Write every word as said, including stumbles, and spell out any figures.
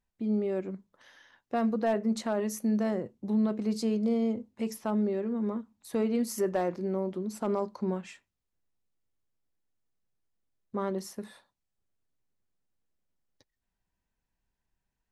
Bilmiyorum. Ben bu derdin çaresinde bulunabileceğini pek sanmıyorum ama söyleyeyim size derdin ne olduğunu. Sanal kumar maalesef.